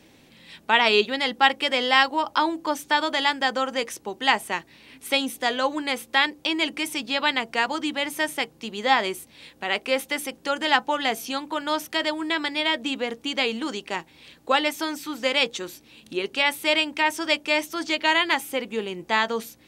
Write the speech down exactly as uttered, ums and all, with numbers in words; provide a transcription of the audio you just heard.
Para ello, en el Parque del Lago, a un costado del andador de Expoplaza, se instaló un stand en el que se llevan a cabo diversas actividades para que este sector de la población conozca de una manera divertida y lúdica cuáles son sus derechos y el qué hacer en caso de que estos llegaran a ser violentados.